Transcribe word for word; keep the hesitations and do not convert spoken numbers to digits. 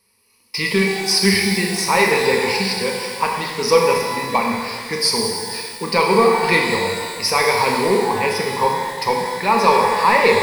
Titel Zwischen den Zeilen der Geschichte hat mich besonders in den Bann gezogen. Und darüber reden wir heute. Ich sage Hallo und herzlich willkommen, Tom Glasauer. Hi!